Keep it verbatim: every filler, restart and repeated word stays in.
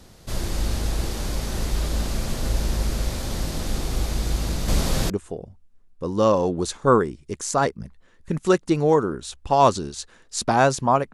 Beautiful. Below was hurry, excitement, conflicting orders, pauses, spasmodic